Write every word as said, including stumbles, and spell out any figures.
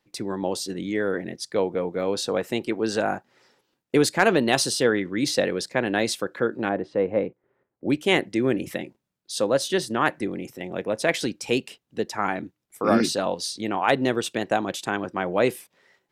tour most of the year, and it's go, go, go. So I think it was uh, it was kind of a necessary reset. It was kind of nice for Kurt and I to say, hey, we can't do anything. So let's just not do anything. Like, let's actually take the time for mm. ourselves. You know, I'd never spent that much time with my wife